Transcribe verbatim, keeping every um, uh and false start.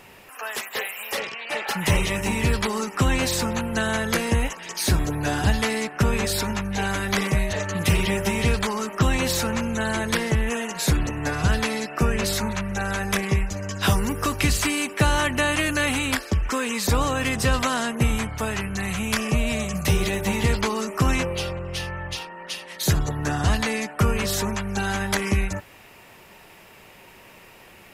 धीरे धीरे बोल कोई सुनना ले, सुनना ले कोई सुनना ले, धीरे धीरे बोल कोई सुनना ले, सुनना ले कोई सुनना ले। हमको किसी का डर नहीं, कोई जोर जवानी पर नहीं, धीरे धीरे बोल कोई सुनना ले, कोई सुनना ले।